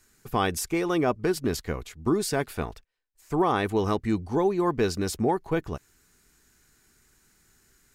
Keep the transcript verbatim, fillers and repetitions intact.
Certified Scaling Up business coach Bruce Eckfeldt. Thrive will help you grow your business more quickly.